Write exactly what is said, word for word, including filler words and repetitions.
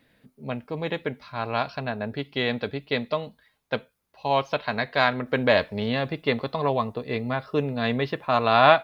มันก็ไม่ได้เป็นภาระขนาดนั้นพี่เกม แต่พี่เกมต้อง แต่พอสถานการณ์มันเป็นแบบนี้อะ พี่เกมก็ต้องระวังตัวเองมากขึ้นไง ไม่ใช่ภาระ